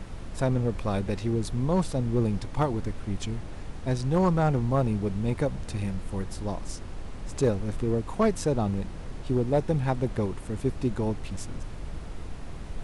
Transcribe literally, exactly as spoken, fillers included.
Simon replied that he was most unwilling to part with the creature, as no amount of money would make up to him for its loss. Still, if they were quite set on it, he would let them have the goat for fifty gold pieces.